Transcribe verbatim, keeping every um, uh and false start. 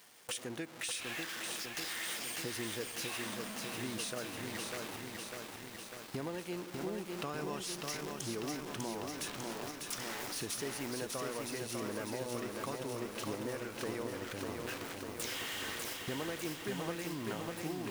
kakskümmend üks, esimesed, esimesed viis salmi. Ja ma nägin uut taevast ja uut maad, sest esimene taevas ja esimene maa oli kadunud ja merd ei olnud enam. Ja ma nägin püha linna,